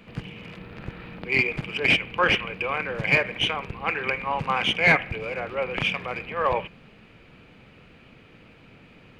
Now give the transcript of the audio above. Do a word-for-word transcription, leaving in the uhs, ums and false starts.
be in a position of personally doing or having some underling on my staff do it. I'd rather somebody in your office